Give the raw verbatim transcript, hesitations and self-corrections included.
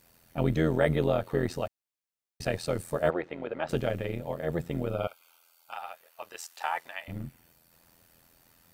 And we do regular query selection. We say, so for everything with a message I D or everything with a uh, of this tag name,